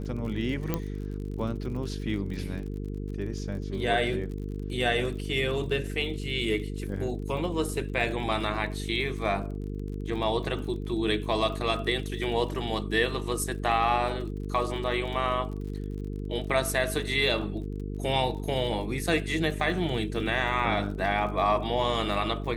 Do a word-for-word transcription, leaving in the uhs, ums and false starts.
tanto no livro quanto nos filmes, né? Interessante. E aí, e aí o que eu defendi é que, tipo, é. quando você pega uma narrativa de uma outra cultura e coloca ela dentro de um outro modelo, você tá causando aí uma, um processo de... Com, com, isso a Disney faz muito, né? A, a, a Moana lá na